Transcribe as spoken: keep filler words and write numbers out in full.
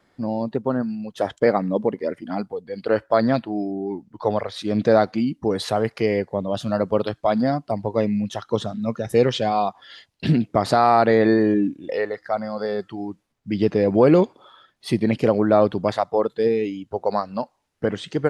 no te ponen muchas pegas, ¿no? Porque al final, pues dentro de España, tú como residente de aquí, pues sabes que cuando vas a un aeropuerto de España tampoco hay muchas cosas, ¿no? que hacer. O sea, pasar el, el escaneo de tu billete de vuelo, si tienes que ir a algún lado, tu pasaporte y poco más, ¿no? Pero sí que es